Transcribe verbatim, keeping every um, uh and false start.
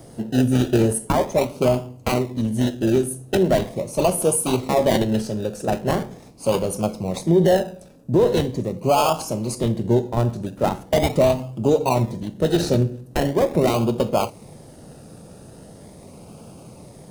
easy is out right here, and easy is in right here. So let's just see how the animation looks like now. So it is much more smoother. Go into the graphs. I'm just going to go on to the graph editor, go on to the position, and work around with the graph.